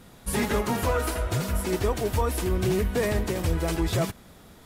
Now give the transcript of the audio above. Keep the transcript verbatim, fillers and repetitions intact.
Sitokuforce, sitokuforce unipende mwenzangu.